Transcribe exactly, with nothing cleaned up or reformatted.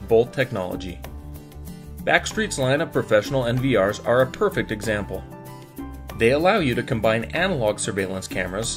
Volt technology. Backstreet's line of professional N V Rs are a perfect example. They allow you to combine analog surveillance cameras,